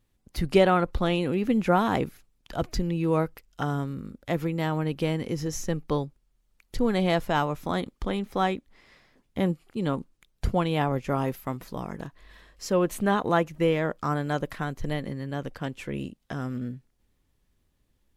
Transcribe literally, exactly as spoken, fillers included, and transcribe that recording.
to get on a plane or even drive up to New York um, every now and again is a simple two and a half hour flight, plane flight and, you know, twenty hour drive from Florida. So it's not like they're on another continent in another country, um,